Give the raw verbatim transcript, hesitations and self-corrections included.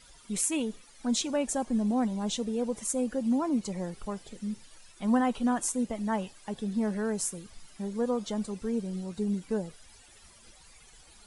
You see, when she wakes up in the morning I shall be able to say good morning to her, poor kitten, and when I cannot sleep at night I can hear her asleep. Her little gentle breathing will do me good."